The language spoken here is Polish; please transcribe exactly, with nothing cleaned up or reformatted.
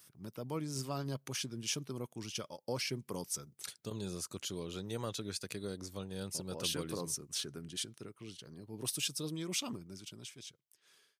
Metabolizm zwalnia po siedemdziesiątym roku życia o osiem procent. To mnie zaskoczyło, że nie ma czegoś takiego jak zwalniający o metabolizm. osiem procent, siedemdziesiąty rok życia. Nie? Po prostu się coraz mniej ruszamy najzwyczajniej na świecie.